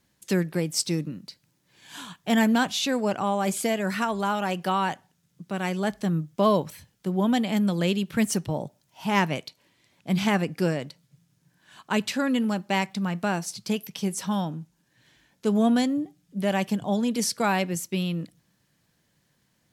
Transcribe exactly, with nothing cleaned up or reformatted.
third grade student. And I'm not sure what all I said or how loud I got, but I let them both, the woman and the lady principal, have it and have it good. I turned and went back to my bus to take the kids home. The woman that I can only describe as being